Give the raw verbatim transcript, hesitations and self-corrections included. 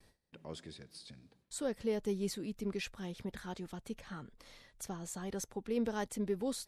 ausgesetzt sind. So erklärt der Jesuit im Gespräch mit Radio Vatikan. Zwar sei das Problem bereits im Bewusstsein